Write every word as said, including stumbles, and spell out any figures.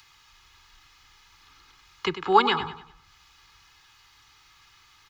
Ты понял?